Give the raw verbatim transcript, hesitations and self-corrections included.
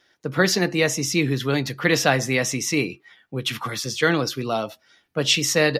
the person at the S E C who's willing to criticize the S E C, which of course as journalists we love. But she said,